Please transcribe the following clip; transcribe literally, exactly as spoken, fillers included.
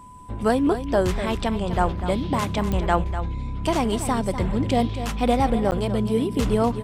với mức từ hai trăm nghìn đồng đến ba trăm nghìn đồng. Các bạn nghĩ sao về tình huống trên? Hãy để lại bình luận ngay bên dưới video.